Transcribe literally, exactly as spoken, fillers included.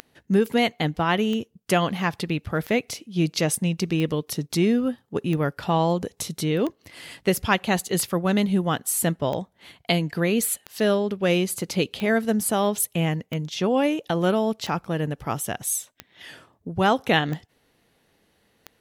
Movement and body don't have to be perfect. You just need to be able to do what you are called to do. This podcast is for women who want simple and grace-filled ways to take care of themselves and enjoy a little chocolate in the process. Welcome.